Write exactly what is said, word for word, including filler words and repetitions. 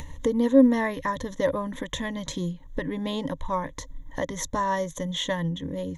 They never marry out of their own fraternity, but remain apart, a despised and shunned race.